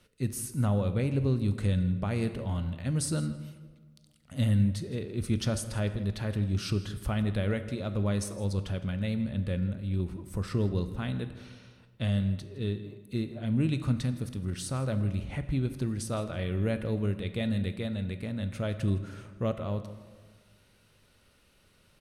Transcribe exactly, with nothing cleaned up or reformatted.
It's now available. You can buy it on Amazon. And if you just type in the title, you should find it directly. Otherwise, also type my name and then you for sure will find it. And uh, it, I'm really content with the result. I'm really happy with the result. I read over it again and again and again and tried to write out